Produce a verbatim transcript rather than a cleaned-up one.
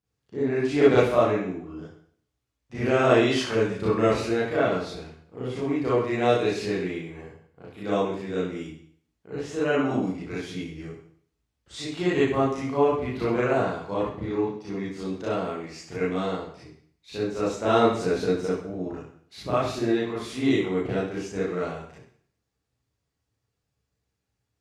Che energia per fare nulla. Dirà Iskra di tornarsene a casa, alla sua vita ordinata e serena, a chilometri da lì. Resterà lui di presidio. Si chiede quanti corpi troverà, corpi rotti orizzontali, stremati, senza stanza e senza cura, sparsi nelle corsie come piante sterrate.